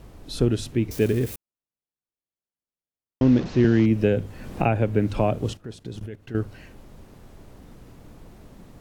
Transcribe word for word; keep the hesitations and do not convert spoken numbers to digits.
so to speak, that if the atonement theory that I have been taught was Christus Victor,